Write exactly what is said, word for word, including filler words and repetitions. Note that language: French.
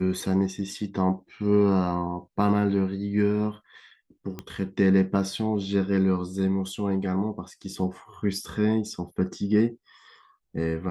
Euh, ça nécessite un peu euh, pas mal de rigueur pour traiter les patients, gérer leurs émotions également parce qu'ils sont frustrés, ils sont fatigués. Et